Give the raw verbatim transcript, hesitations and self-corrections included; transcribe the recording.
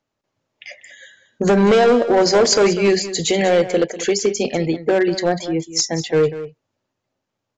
The mill was also used to generate electricity in the early twentieth century.